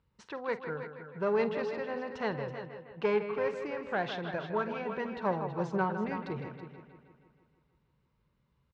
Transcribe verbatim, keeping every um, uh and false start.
Mister Wicker, though interested and attentive, gave Chris the impression that what he had been told was not new to him.